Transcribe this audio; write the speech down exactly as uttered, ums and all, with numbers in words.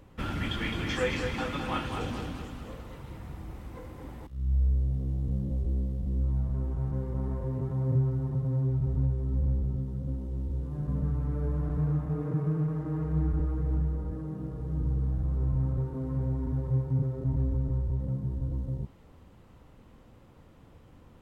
between the train and the platform.